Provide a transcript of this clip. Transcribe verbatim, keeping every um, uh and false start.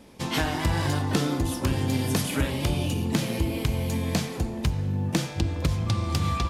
Happens when it's raining.